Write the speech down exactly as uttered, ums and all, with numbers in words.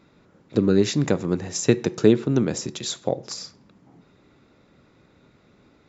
The Malaysian government has said the claim from the message is false.